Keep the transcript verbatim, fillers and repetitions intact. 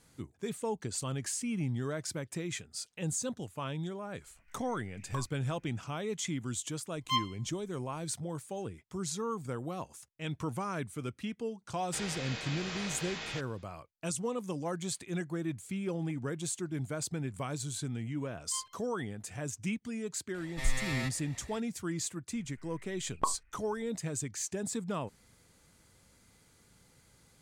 They focus on exceeding your expectations and simplifying your life. Corient has been helping high achievers just like you enjoy their lives more fully, preserve their wealth, and provide for the people, causes, and communities they care about. As one of the largest integrated fee-only registered investment advisors in the U S, Corient has deeply experienced teams in twenty-three strategic locations. Corient has extensive knowledge.